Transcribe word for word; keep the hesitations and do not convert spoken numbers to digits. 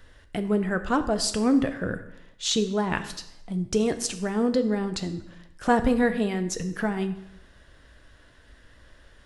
And when her papa stormed at her, she laughed and danced round and round him, clapping her hands and crying,